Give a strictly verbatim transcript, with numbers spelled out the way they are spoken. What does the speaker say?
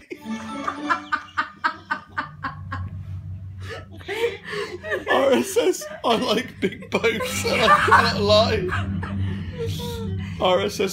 R S S, I like big boats, and I cannot lie. R S S